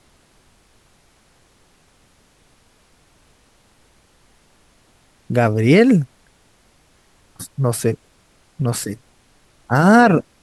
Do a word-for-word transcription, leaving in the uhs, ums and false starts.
Gabriel, no sé, no sé. Ah,